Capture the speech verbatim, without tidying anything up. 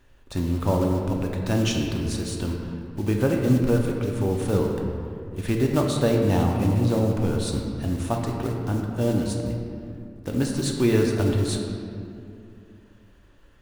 Continue calling public attention to the system would be very imperfectly fulfilled if he did not state now in his own person, emphatically and earnestly, that Mister Squeers and his